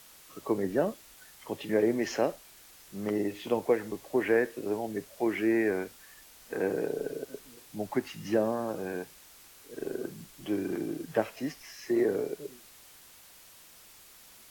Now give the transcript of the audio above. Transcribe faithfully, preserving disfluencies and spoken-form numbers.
comédien. Je continue à aimer ça, mais ce dans quoi je me projette, vraiment mes projets, euh, euh, mon quotidien euh, euh, de d'artiste, c'est euh,